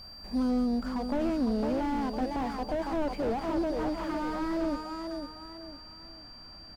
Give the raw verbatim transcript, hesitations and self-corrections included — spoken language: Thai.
มึงเขาก็อย่างนี้แหละไปปล่อยเขาไปเถอะถือว่าทำบุญทำทาน